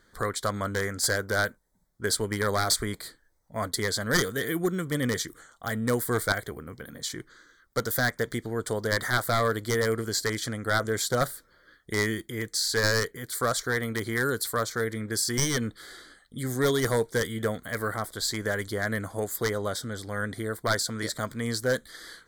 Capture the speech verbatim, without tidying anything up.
approached on Monday and said that this will be your last week on T S N Radio. It wouldn't have been an issue. I know for a fact it wouldn't have been an issue. But the fact that people were told they had half hour to get out of the station and grab their stuff, it, it's uh, it's frustrating to hear. It's frustrating to see, and you really hope that you don't ever have to see that again, and hopefully a lesson is learned here by some of these companies that